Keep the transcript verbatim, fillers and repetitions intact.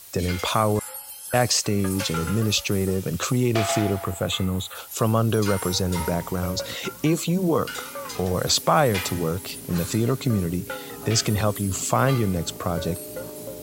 and empower backstage and administrative and creative theater professionals from underrepresented backgrounds. If you work or aspire to work in the theater community, this can help you find your next project